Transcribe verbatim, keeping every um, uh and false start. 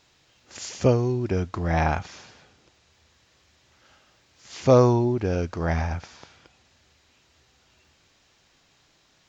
photograph, photograph.